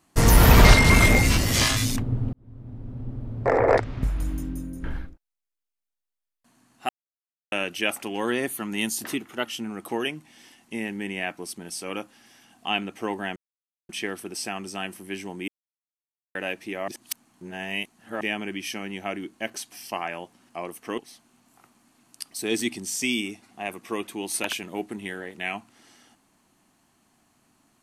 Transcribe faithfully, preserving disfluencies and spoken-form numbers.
Uh, Jeff Delorier from the Institute of Production and Recording in Minneapolis, Minnesota. I'm the program chair for the sound design for visual media at I P R. Today I'm going to be showing you how to exp file out of Pro Tools. So as you can see, I have a Pro Tools session open here right now.